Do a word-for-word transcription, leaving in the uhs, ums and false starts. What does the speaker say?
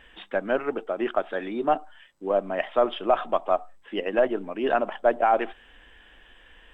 استمر بطريقة سليمة وما يحصلش لخبطة في علاج المريض. أنا بحتاج أعرف